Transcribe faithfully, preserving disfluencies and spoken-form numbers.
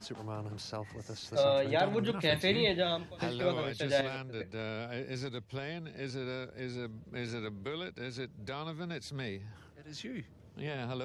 Superman himself with us this uh, यार वो जो कैफे नहीं है जहाँ हम Hello, I just landed. Uh, is it a plane? Is it a is a is it a bullet? Is it Donovan? It's me. It is you. Yeah, hello.